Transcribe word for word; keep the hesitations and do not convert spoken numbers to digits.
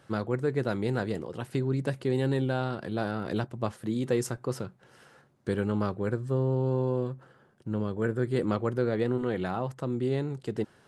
Me acuerdo que también habían otras figuritas que venían en la, en la- en las papas fritas y esas cosas. Pero no me acuerdo. No me acuerdo que. Me acuerdo que habían unos helados también que tenían